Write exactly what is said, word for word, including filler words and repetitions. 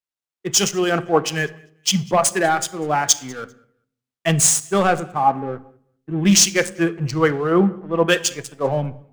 It's just really unfortunate. She busted ass for the last year and still has a toddler. At least she gets to enjoy Rue a little bit. She gets to go home